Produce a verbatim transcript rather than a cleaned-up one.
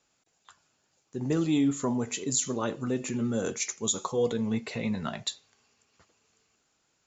The milieu from which Israelite religion emerged was accordingly Canaanite.